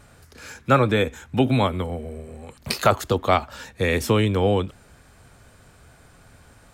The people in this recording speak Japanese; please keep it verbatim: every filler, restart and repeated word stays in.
なので僕もあの企画とか、えー、そういうのを